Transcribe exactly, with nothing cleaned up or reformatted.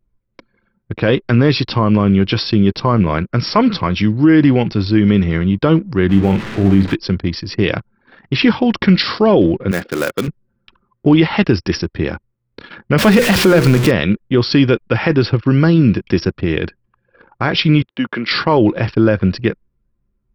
Okay, and there's your timeline. You're just seeing your timeline. And sometimes you really want to zoom in here and you don't really want all these bits and pieces here. If you hold Control and F eleven, all your headers disappear. Now if I hit F eleven again, you'll see that the headers have remained disappeared. I actually need to do Control F eleven to get